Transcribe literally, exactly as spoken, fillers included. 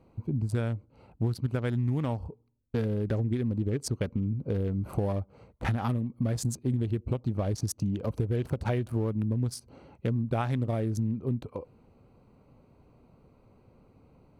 in dieser, wo es mittlerweile nur noch äh, darum geht, immer die Welt zu retten, ähm, vor, keine Ahnung, meistens irgendwelche Plot-Devices, die auf der Welt verteilt wurden. Man muss ähm, dahin reisen und